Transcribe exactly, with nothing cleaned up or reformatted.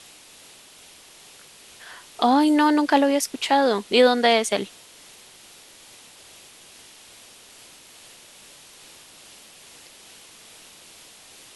Ay, no, nunca lo había escuchado. ¿Y dónde es él?